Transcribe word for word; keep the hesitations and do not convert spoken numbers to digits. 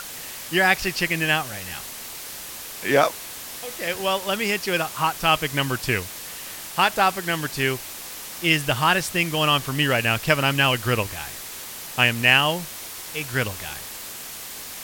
You're actually chickening out right now. Yep. Okay, well, let me hit you with a hot topic number two. Hot topic number two is the hottest thing going on for me right now. Kevin, I'm now a griddle guy. I am now a griddle guy.